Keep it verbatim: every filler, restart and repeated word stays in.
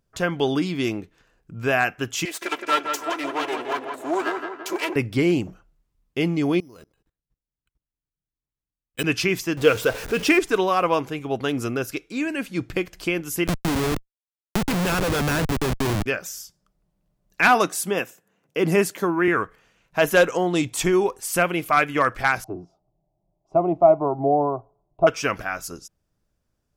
him believing that the Chiefs could have done twenty-one in one quarter to end a game in New England. And the Chiefs did just that. The Chiefs did a lot of unthinkable things in this game. Even if you picked Kansas City, you could not have imagined them doing this. Alex Smith, in his career, has had only two seventy-five-yard passes. seventy-five or more touchdown passes.